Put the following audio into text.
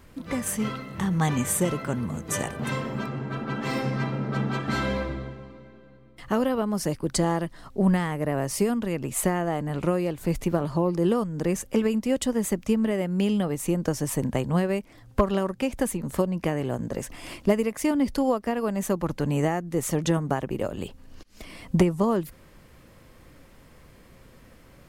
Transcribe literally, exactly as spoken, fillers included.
Casi Amanecer con Mozart. Ahora vamos a escuchar una grabación realizada en el Royal Festival Hall de Londres el veintiocho de septiembre de mil novecientos sesenta y nueve por la Orquesta Sinfónica de Londres. La dirección estuvo a cargo en esa oportunidad de Sir John Barbirolli. The Wolf